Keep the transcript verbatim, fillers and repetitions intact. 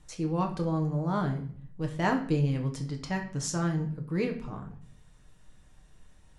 He walked along the line without being able to detect the sign agreed upon.